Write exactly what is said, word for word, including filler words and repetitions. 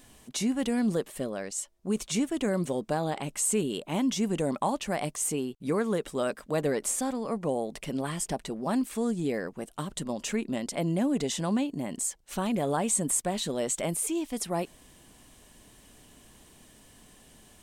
Juvederm lip fillers. With Juvederm Volbella X C and Juvederm Ultra X C, your lip look, whether it's subtle or bold, can last up to one full year with optimal treatment and no additional maintenance. Find a licensed specialist and see if it's right.